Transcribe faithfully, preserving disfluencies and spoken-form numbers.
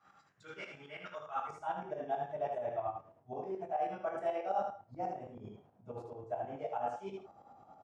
जो कि इंग्लैंड और पाकिस्तान के दरमियान खेला जाएगा, वो भी खटाई में पड़ जाएगा या नहीं। दोस्तों जानेंगे आज की